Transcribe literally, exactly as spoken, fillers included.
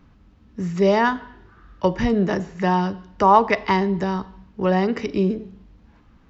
They opened the door and went in.